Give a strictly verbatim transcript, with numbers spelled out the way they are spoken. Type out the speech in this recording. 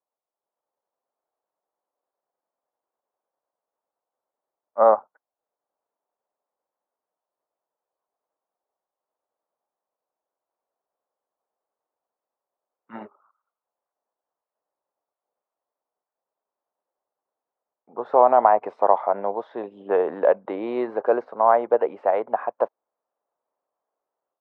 آه. إمم. بُص، هو أنا معاك الصراحة، إنه بُص ال ال قد إيه الذكاء الاصطناعي بدأ يساعدنا حتى